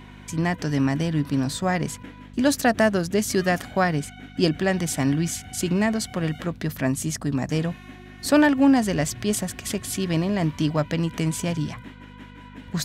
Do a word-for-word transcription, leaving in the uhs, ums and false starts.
asesinato de Madero y Pino Suárez, y los tratados de Ciudad Juárez y el Plan de San Luis, signados por el propio Francisco y Madero, son algunas de las piezas que se exhiben en la antigua penitenciaría.